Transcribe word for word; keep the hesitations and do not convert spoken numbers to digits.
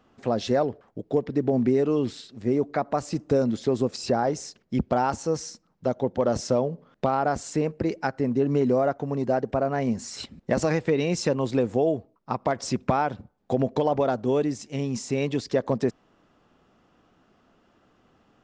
flagelo, o Corpo de Bombeiros veio capacitando seus oficiais e praças da corporação para sempre atender melhor a comunidade paranaense. Essa referência nos levou a participar como colaboradores em incêndios que aconteceram